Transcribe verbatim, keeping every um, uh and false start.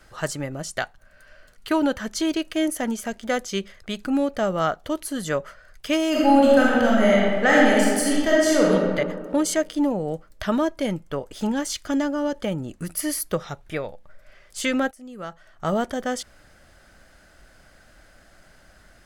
始めました。今日の立ち入り検査に先立ち、ビッグモーターは突如、経営合理化のため来月ついたちをもって本社機能を多摩店と東神奈川店に移すと発表。週末には慌ただし